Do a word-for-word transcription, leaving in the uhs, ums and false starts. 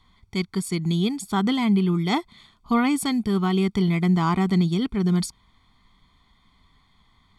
தெற்கு சிட்னியின் சதர்லாண்டில் உள்ள ஹொரைசன் தேவாலயத்தில் நடந்த ஆராதனையில் பிரதமர்